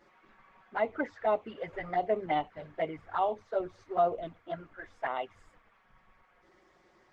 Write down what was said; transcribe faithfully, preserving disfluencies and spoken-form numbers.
Microscopy is another method, but is also slow and imprecise.